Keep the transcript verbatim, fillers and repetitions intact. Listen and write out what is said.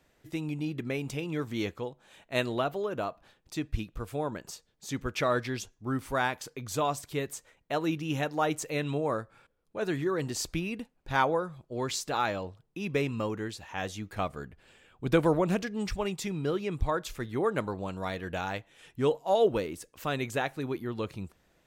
everything you need to maintain your vehicle and level it up to peak performance. Superchargers, roof racks, exhaust kits, L E D headlights, and more. Whether you're into speed, power, or style, eBay Motors has you covered. With over one hundred twenty-two million parts for your number one ride or die, you'll always find exactly what you're looking for.